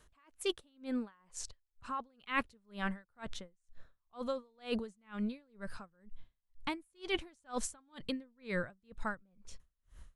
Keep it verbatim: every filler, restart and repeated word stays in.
Patsy came in last, hobbling actively on her crutches, although the leg was now nearly recovered, and seated herself somewhat in the rear of the apartment.